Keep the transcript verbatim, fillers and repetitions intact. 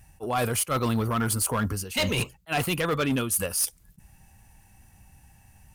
why they're struggling with runners in scoring position. Hit me. And I think everybody knows this.